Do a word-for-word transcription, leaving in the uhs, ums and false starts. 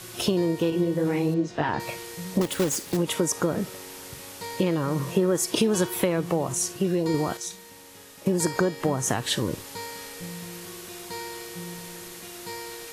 Keenan gave me the reins back, which was which was good. You know, he was he was a fair boss. He really was. He was a good boss, actually.